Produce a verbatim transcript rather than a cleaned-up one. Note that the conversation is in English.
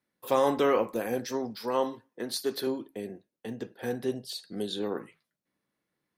Founder of the Andrew Drum Institute in Independence, Missouri.